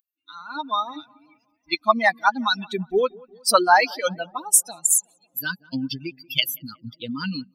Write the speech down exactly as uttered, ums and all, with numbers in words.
Aber wir kommen ja gerade mal mit dem Boot zur Leiche und dann war's das, sagt Angelique Kästner und ihr Mann.